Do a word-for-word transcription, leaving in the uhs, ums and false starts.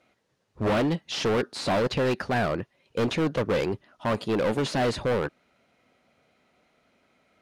One short, solitary clown entered the ring honking an oversized horn.